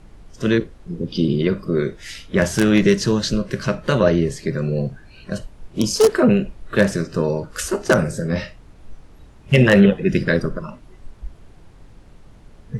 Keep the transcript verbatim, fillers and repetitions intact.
それ時よく安売りで調子乗って買ったはいいですけども、一週間くらいすると腐っちゃうんですよね。変な匂いが出てきたりとか。